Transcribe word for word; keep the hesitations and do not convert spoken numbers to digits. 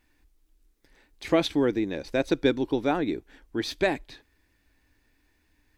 Trustworthiness, that's a biblical value. Respect.